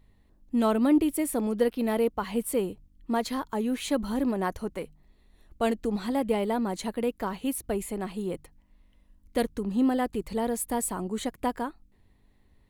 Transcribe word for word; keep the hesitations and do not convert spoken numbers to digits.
नॉर्मंडीचे समुद्रकिनारे पाहायचे माझ्या आयुष्यभर मनात होते, पण तुम्हाला द्यायला माझ्याकडे काहीच पैसे नाहीयेत, तर तुम्ही मला तिथला रस्ता सांगू शकता का?